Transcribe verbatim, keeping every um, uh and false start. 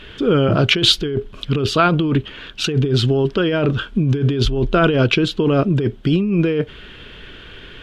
aceste răsaduri se dezvoltă, iar de dezvoltarea acestora depinde